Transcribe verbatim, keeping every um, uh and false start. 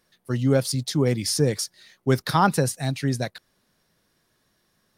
for U F C two eighty-six with contest entries that